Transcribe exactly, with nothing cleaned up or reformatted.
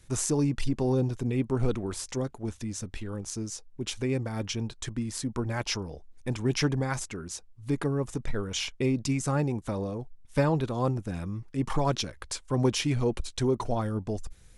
The silly people in the neighborhood were struck with these appearances, which they imagined to be supernatural, and Richard Masters, vicar of the parish, a designing fellow, founded on them a project from which he hoped to acquire both